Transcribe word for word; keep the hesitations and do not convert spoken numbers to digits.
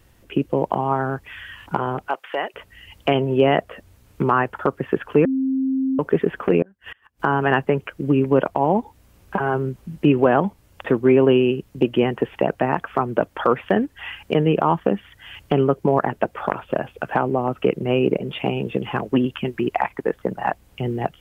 People are uh, upset, and yet my purpose is clear, focus is clear, um, and I think we would all um, be well to really begin to step back from the person in the office and look more at the process of how laws get made and changed and how we can be activists in that in that